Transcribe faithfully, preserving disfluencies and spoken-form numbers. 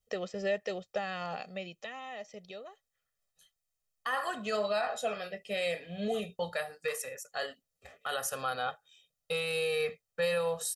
te gusta hacer? ¿Te gusta meditar, hacer yoga? Hago yoga, solamente que muy pocas veces al- a la semana, eh, pero